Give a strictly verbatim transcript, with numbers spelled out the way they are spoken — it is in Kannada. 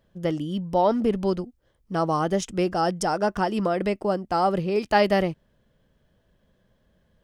ದಲ್ಲಿ ಬಾಂಬ್ ಇರ್ಬೋದು. ನಾವ್ ಆದಷ್ಟ್ ಬೇಗ ಜಾಗ ಖಾಲಿ ಮಾಡ್ಬೇಕು ಅಂತ ಅವ್ರ್ ಹೇಳ್ತಾ ಇದಾರೆ.